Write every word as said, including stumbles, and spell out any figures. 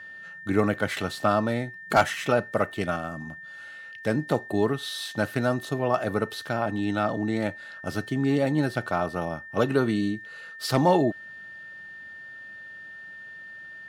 Kdo nekašle s námi, kašle proti nám. Tento kurz nefinancovala Evropská ani jiná unie a zatím jej ani nezakázala. Ale kdo ví, samou